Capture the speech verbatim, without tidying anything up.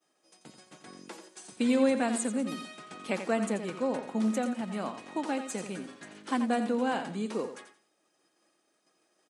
브이오에이 방송은 객관적이고 공정하며 포괄적인 한반도와 미국,